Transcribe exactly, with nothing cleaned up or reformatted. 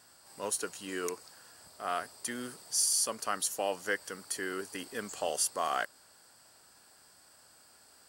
most of you uh, do sometimes fall victim to the impulse buy.